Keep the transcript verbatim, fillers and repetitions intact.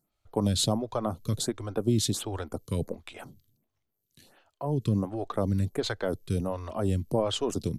Koneessa on mukana kaksikymmentäviisi suurinta kaupunkia. Auton vuokraaminen kesäkäyttöön on aiempaa suositumpaa.